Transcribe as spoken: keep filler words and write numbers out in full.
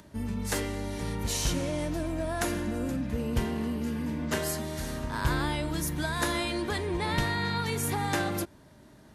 The shimmer of moonbeams. I was blind, but now he's helped.